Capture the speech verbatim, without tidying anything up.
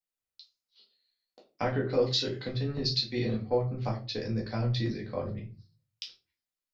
Agriculture continues to be an important factor in the county's economy.